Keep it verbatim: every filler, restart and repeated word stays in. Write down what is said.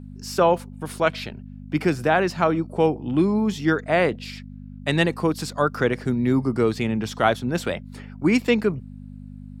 self-reflection, because that is how you, quote, lose your edge. And then it quotes this art critic who knew Gagosian and describes him this way. We think of